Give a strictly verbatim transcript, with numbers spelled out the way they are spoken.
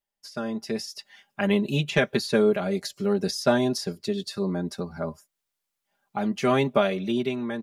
scientist, and in each episode I explore the science of digital mental health. I'm joined by leading mental